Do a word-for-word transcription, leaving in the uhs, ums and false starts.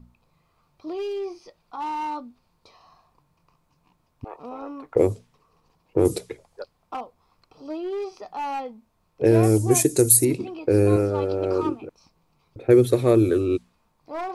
اه فهمتك. آه مش التمثيل. آه بحب بصراحة ال- ال-